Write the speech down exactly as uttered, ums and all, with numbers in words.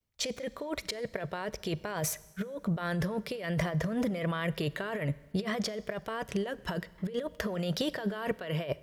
चित्रकूट जलप्रपात के पास रोक बांधों के अंधाधुंध निर्माण के कारण यह जलप्रपात लगभग विलुप्त होने की कगार पर है।